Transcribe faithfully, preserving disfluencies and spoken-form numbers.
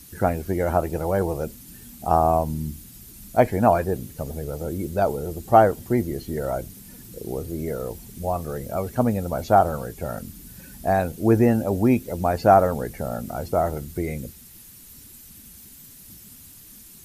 trying to figure out how to get away with it. Um, actually, no, I didn't come to think about it. That was the prior, previous year. I, it was the year of wandering. I was coming into my Saturn return. And within a week of my Saturn return, I started being